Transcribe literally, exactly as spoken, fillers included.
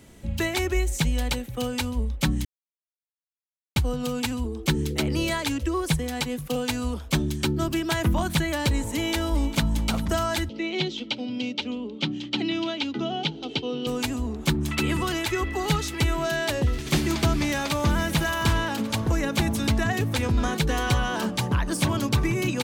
Baby, see I did for you. Follow you. Anyhow you do, say I did for you. No be my fault, say I did see you. After all the things you put me through, anywhere you go, I follow you. Even if you push me away, you call me, I go answer. Oh, you be to die for your matter. I just wanna be your